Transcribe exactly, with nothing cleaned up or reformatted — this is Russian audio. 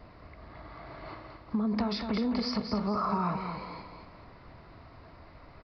Монтаж плинтуса ПВХ.